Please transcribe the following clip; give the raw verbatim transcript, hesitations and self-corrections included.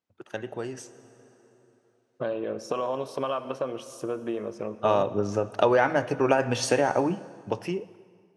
بتخلّيه كويس؟ أيوه، بس لو هو نُص ملعب مثلًا مش تستفاد بيه مثلًا، آه فاهم؟ بالضبط، أو يا عم اعتبره لاعب مش سريع أوي، بطيء